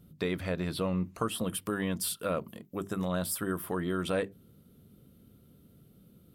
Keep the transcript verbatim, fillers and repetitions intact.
Dave had his own personal experience uh, within the last three or four years. I